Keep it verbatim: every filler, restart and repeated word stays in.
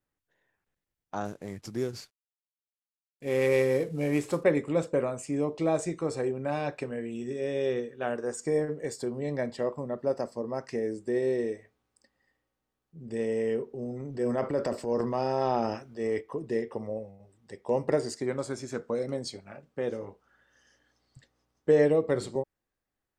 Ah, en estos días. Eh, me he visto películas, pero han sido clásicos. Hay una que me vi de... La verdad es que estoy muy enganchado con una plataforma que es de, de, un, de una plataforma de, co- de como de compras. Es que yo no sé si se puede mencionar, pero, pero, pero supongo.